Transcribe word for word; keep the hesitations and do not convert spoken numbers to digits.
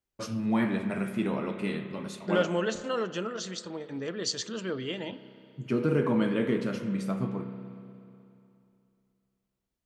Los muebles, me refiero a lo que... Donde se, bueno, los muebles no, yo no los he visto muy endebles, es que los veo bien, ¿eh? Yo te recomendaría que echas un vistazo porque